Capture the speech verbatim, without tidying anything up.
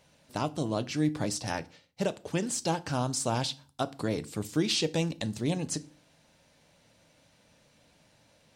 Without the luxury price tag, hit up quince.com slash upgrade for free shipping and three sixty.